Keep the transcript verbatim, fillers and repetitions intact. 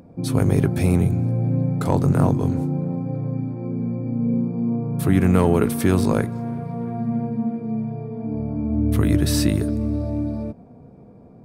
So I made a painting called an album, for you to know what it feels like, for you to see it.